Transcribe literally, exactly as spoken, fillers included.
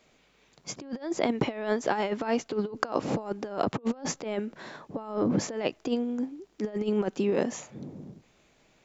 Students and parents are advised to look out for the approval stamp while selecting learning materials.